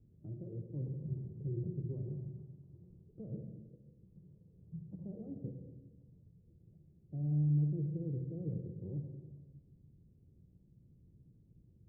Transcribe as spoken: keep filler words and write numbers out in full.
Maka effort terima sebuah. But I quite like it. Um, I've never sailed a solo before.